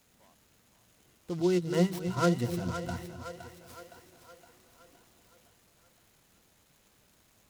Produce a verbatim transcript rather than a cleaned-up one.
तो वो एक नए स्थान जैसा लगता है।